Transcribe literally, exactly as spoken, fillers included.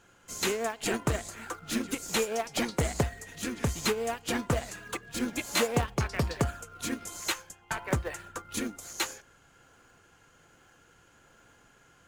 Yeah, drink that. Drink it, yeah, drink that. Drink, yeah, drink that. Drink it, yeah, I got that. Drink, I got that. Drink.